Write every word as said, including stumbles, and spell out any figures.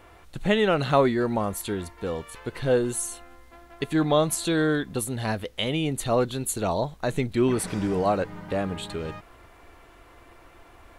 Depending on how your monster is built, because if your monster doesn't have any intelligence at all, I think Duelist can do a lot of damage to it.